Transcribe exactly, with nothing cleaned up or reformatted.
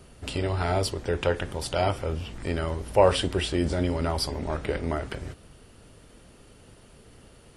Kino has with their technical staff has, you know, far supersedes anyone else on the market, in my opinion.